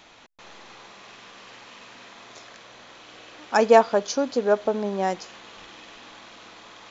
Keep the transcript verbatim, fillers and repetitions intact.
а я хочу тебя поменять